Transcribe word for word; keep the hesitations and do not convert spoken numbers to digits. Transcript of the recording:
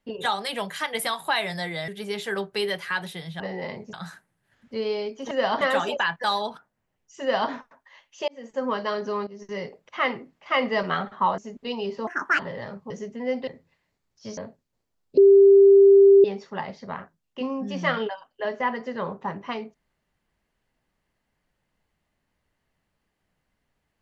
嗯，找那种看着像坏人的人，这些事儿都背在他的身上，对对对，就是的，像现实，找一把刀。是的，现实生活当中就是看看着蛮好，是对你说好话的人，或者是真正对，其实演出来是吧？跟就嗯，像哪哪吒的这种反派